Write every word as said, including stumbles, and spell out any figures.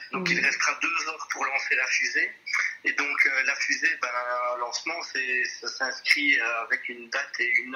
Donc mmh. il restera deux heures pour lancer la fusée. Et donc euh, la fusée, ben, un lancement, c'est, ça s'inscrit avec une date et une